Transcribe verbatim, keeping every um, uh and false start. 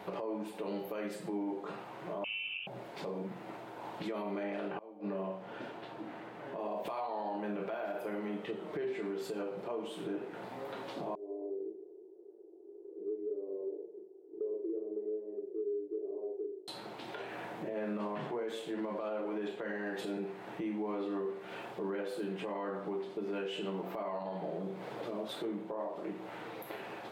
a post on Facebook, uh, a young man holding a, a firearm in the bathroom. He took a picture of himself and posted it. Uh, and uh, questioned him about it with his parents, and he was uh, arrested and charged with possession of a firearm on uh, school property.